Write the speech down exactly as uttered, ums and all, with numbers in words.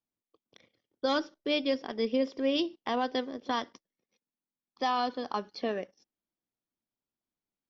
Those buildings and the history around them attract thousands of tourists.